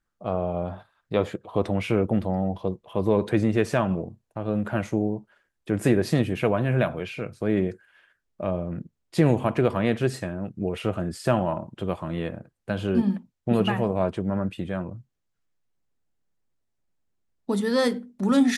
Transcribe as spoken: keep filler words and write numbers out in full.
呃，要去和同事共同合合作推进一些项目，它跟看书就是自己的兴趣是完全是两回事。所以，呃，进入行这个行业之前，我是很向往这个行业，但是嗯，工作明白。之后的话，就慢慢疲倦了。我觉得无论是